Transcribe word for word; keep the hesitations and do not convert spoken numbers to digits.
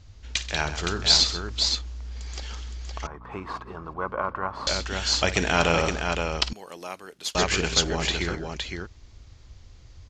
adverbs. Adverbs. I paste in the web address. Address. I can add a. I can add a more elaborate description if I want here. Want here.